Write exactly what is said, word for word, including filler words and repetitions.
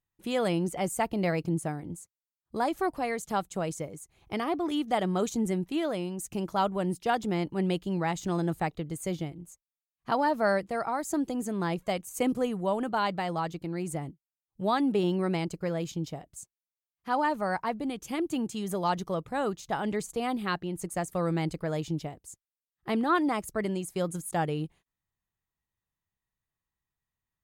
feelings as secondary concerns. Life requires tough choices, and I believe that emotions and feelings can cloud one's judgment when making rational and effective decisions. However, there are some things in life that simply won't abide by logic and reason, one being romantic relationships. However, I've been attempting to use a logical approach to understand happy and successful romantic relationships. I'm not an expert in these fields of study,